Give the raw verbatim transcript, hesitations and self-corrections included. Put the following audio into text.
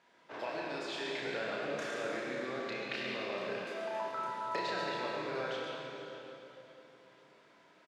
Folgendes steht mit einer Umfrage über den Klimawandel. Ich habe mich mal umgehört.